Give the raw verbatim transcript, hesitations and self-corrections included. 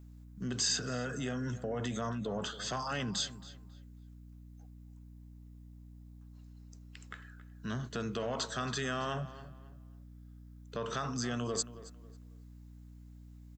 mit äh, ihrem Bräutigam dort vereint. Ne? Denn dort kannte ja, dort kannten sie ja nur das